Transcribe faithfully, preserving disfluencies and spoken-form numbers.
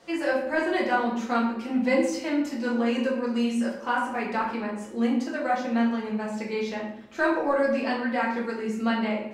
If President Donald Trump convinced him to delay the release of classified documents linked to the Russian meddling investigation, Trump ordered the unredacted release Monday.